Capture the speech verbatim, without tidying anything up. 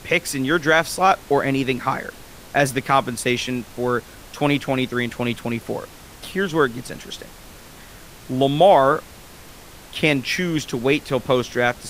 picks in your draft slot or anything higher as the compensation for twenty twenty-three and twenty twenty-four. Here's where it gets interesting. Lamar can choose to wait till post-draft to